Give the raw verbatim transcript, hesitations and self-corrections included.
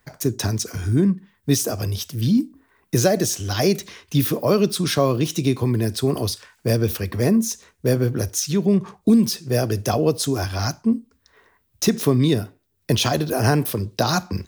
Akzeptanz erhöhen, wisst aber nicht wie? Ihr seid es leid, die für eure Zuschauer richtige Kombination aus Werbefrequenz, Werbeplatzierung und Werbedauer zu erraten? Tipp von mir: Entscheidet anhand von Daten,